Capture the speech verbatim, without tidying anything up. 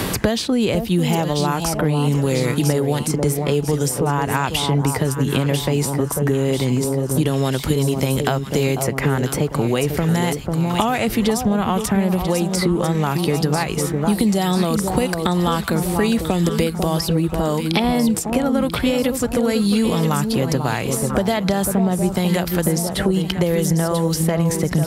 Especially if you have a lock screen where you may want to disable the slide option because the interface looks good and you don't want to put anything up there to kind of take away from that. Or if you just want an alternative way to unlock your device. You can download Quick Unlocker free from the Big Boss repo and get a little creative with the way you unlock your device. But that does sum everything up for this tweak. There is no settings to configure.